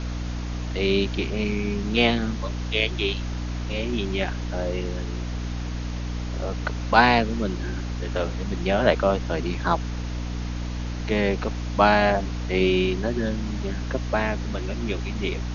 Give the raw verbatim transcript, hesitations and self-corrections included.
Thì, ki nghe vẫn nghe cái gì, nghe cái gì nhỉ? Thời, ờ, cấp ba của mình hả? Từ từ để mình nhớ lại coi thời đi học. Kê cấp ba thì nói nên nha, cấp ba của mình có nhiều kỷ niệm.